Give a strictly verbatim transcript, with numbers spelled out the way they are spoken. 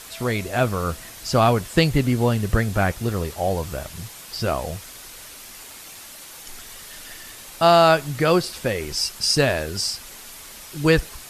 raid ever. So I would think they'd be willing to bring back literally all of them. So, uh, Ghostface says, with